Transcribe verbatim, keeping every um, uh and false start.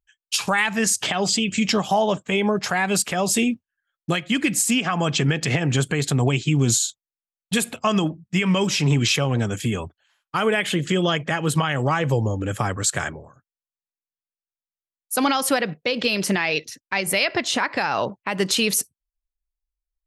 Travis Kelce, future Hall of Famer Travis Kelce. Like, you could see how much it meant to him just based on the way he was, just on the, the emotion he was showing on the field. I would actually feel like that was my arrival moment if I were Sky Moore. Someone else who had a big game tonight, Isaiah Pacheco, had the Chiefs